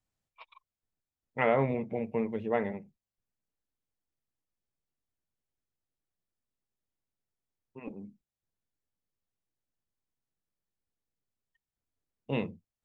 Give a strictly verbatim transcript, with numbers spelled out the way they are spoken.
อ่าแล้วมุมมุมคุณคุณคิดว่าไงอืมอืม